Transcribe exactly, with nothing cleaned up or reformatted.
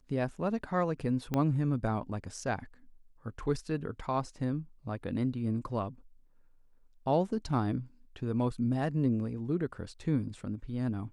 The athletic harlequin swung him about like a sack, or twisted or tossed him like an Indian club. All the time to the most maddeningly ludicrous tunes from the piano.